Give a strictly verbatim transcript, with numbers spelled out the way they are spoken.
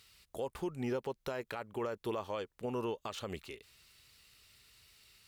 কঠোর নিরাপত্তায় কাঠগড়ায় তোলা হয় পনেরো আসামিকে।